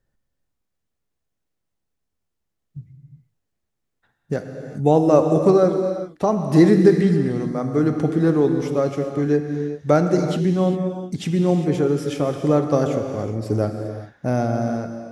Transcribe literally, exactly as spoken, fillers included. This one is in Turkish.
Ya valla o kadar tam derinde bilmiyorum ben. Böyle popüler olmuş daha çok böyle. Ben de iki bin on-iki bin on beş arası şarkılar daha çok var mesela. Ee,